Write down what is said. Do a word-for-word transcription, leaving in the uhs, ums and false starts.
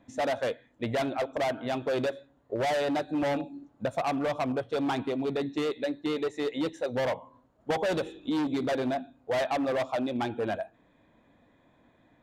saraxe di jàng alquran yaa ngi koy def waaye nag moom dafa am loo xam daf cee manqué muy dañ cee dañ cee desee yëg sa borom boo koy def yiw gi bari na waaye am na loo xam ni manqué na la